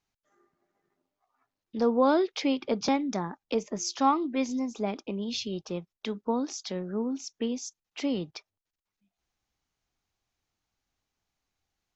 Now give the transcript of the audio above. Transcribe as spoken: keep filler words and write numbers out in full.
The World Trade Agenda is a strong business-led initiative to bolster rules-based trade.